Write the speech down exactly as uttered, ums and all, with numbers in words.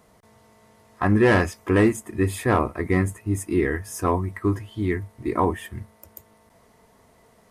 Andreas placed the shell against his ear so he could hear the ocean.